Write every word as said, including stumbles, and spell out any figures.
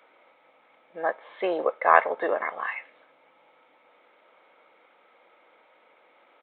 And let's see what God will do in our lives.